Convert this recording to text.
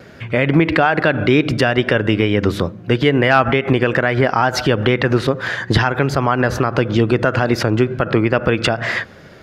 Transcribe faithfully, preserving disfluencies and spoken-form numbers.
Admit card का date जारी कर दी गई है दोस्तों। देखिए नया अपडेट निकल कर आई है, आज की अपडेट है दोस्तों। झारखंड सामान्य स्नातक योग्यता धारी संयुक्त प्रतियोगिता परीक्षा